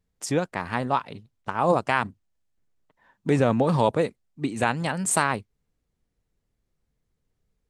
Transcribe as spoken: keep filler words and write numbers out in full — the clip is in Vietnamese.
chứa cả hai loại táo và cam. Bây giờ mỗi hộp ấy bị dán nhãn sai.